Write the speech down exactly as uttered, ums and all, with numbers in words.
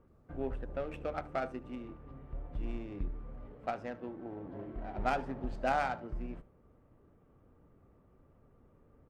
Agosto. Então, eu estou na fase de, de fazendo o, a análise dos dados e